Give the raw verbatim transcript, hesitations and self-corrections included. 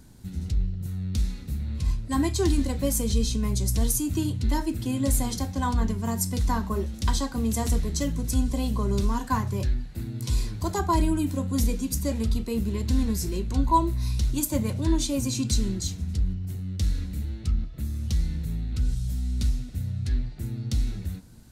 La meciul dintre P S G și Manchester City, David Chirilă se așteaptă la un adevărat spectacol, așa că mizează pe cel puțin trei goluri marcate. Cota pariului propus de tipsterul echipei biletul zilei punct com este de unu virgulă șaizeci și cinci.